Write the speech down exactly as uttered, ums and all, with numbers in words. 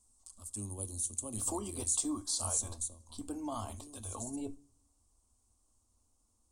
of doing weddings for twenty-five Before you years. get too excited, so, so. keep in mind that it only